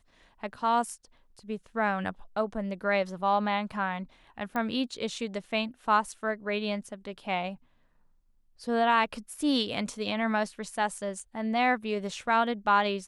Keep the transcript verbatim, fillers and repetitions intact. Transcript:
had caused to be thrown up open the graves of all mankind, and from each issued the faint phosphoric radiance of decay, so that I could see into the innermost recesses, and there view the shrouded bodies